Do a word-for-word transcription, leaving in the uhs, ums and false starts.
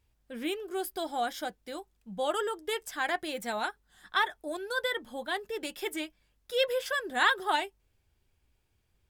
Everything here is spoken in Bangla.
ঋণগ্রস্ত হওয়া সত্ত্বেও বড়লোকদের ছাড়া পেয়ে যাওয়া আর অন্যদের ভোগান্তি দেখে যে কি ভীষণ রাগ হয়!